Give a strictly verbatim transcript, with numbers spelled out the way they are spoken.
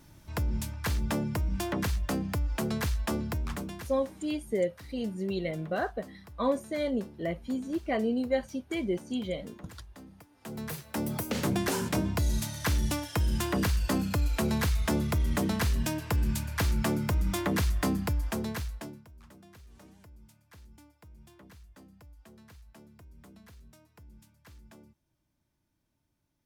Son fils Fritz Wilhelm Bopp enseigne la physique à l'université de Siegen.